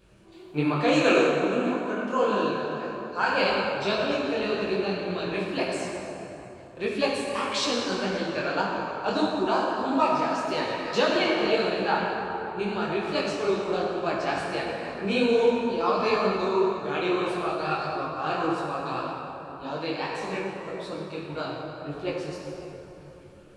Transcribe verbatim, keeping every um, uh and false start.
ನಿಮ್ಮ ಕೈಗಳು ನಿಮ್ಮ ಕಂಟ್ರೋಲ್ ಅಲ್ಲಿ ಇರುತ್ತೆ. ಹಾಗೆ ಜಗ್ಲಿಂಗ್ ಕಲಿಯೋದ್ರಿಂದ ನಿಮ್ಮ ರಿಫ್ಲೆಕ್ಸ್ ರಿಫ್ಲೆಕ್ಸ್ ಆಕ್ಷನ್ ಅಂತ ಹೇಳ್ತಾರಲ್ಲ ಅದು ಕೂಡ ತುಂಬಾ ಜಾಸ್ತಿ ಆಗುತ್ತೆ. ಜಗ್ಲಿಂಗ್ ಕಲಿಯೋದ್ರಿಂದ ನಿಮ್ಮ ರಿಫ್ಲೆಕ್ಸ್ಗಳು ಕೂಡ ತುಂಬಾ ಜಾಸ್ತಿ ಆಗುತ್ತೆ. ನೀವು ಯಾವುದೇ ಒಂದು ಗಾಡಿ ಓಡಿಸುವಾಗ ಅಥವಾ ಕಾರ್ ಓಡಿಸುವಾಗ ಯಾವುದೇ ಆಕ್ಸಿಡೆಂಟ್ ತಪ್ಪಿಸೋದಕ್ಕೆ ಕೂಡ ರಿಫ್ಲೆಕ್ಸಸ್